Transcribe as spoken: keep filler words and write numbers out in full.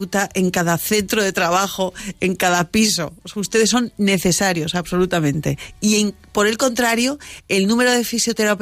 en cada centro de trabajo, en cada piso. Ustedes son necesarios, absolutamente. Y en, por el contrario, el número de fisioterapeutas